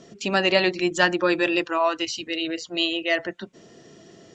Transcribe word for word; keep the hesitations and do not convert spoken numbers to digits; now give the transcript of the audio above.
tutti i materiali utilizzati poi per le protesi, per i pacemaker, per tutti